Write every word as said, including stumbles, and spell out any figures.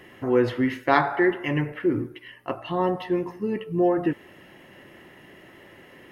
was refactored and improved upon to include more